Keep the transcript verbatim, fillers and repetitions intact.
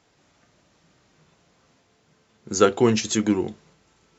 закончить игру